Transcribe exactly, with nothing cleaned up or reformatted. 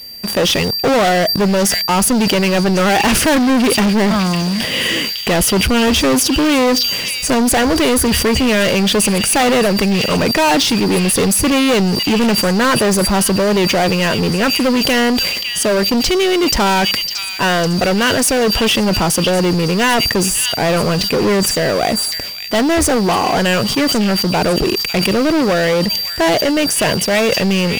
fishing, or the most awesome beginning of a Nora Ephron movie ever. Aww. Guess which one I chose to believe. So I'm simultaneously freaking out, anxious, and excited. I'm thinking, oh my god, she could be in the same city, and even if we're not, there's a possibility of driving out and meeting up for the weekend. So we're continuing to talk, um, but I'm not necessarily pushing the possibility of meeting up because I don't want to get weird, scare away. Then there's a lull, and I don't hear from her for about a week. I get a little worried, but it makes sense, right? I mean,